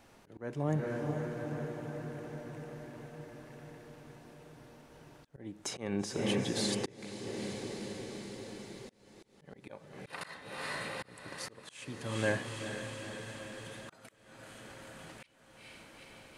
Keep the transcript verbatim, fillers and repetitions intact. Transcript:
A red line? It's already tinned, so it should just stick. There we go. Put this little sheet on there.